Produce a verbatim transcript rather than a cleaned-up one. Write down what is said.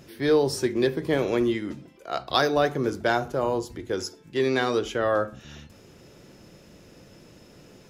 Feels significant when you, I like them as bath towels because getting out of the shower,